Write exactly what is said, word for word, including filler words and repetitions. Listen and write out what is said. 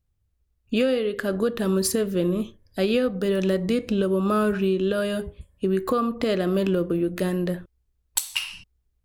Yoweri Kaguta Museveni aye obedo ladit lobo ma ori loyo i wi kom tela me lobo Uganda.